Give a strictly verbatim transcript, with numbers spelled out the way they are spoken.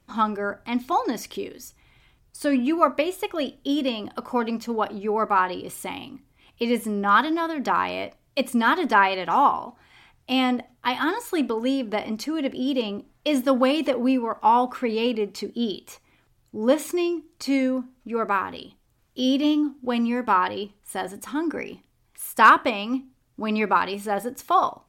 hunger, and fullness cues. So you are basically eating according to what your body is saying. It is not another diet. It's not a diet at all. And I honestly believe that intuitive eating is the way that we were all created to eat. Listening to your body. Eating when your body says it's hungry. Stopping when your body says it's full.